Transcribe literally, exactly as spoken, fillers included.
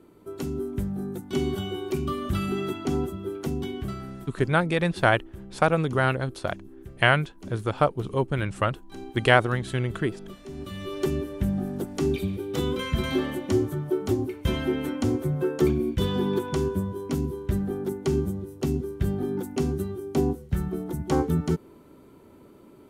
who could not get inside, sat on the ground outside, and, as the hut was open in front, the gathering soon increased.